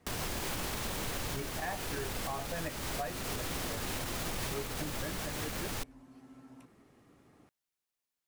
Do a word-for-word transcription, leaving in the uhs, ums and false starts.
The actor's authentic life story was convincingly good.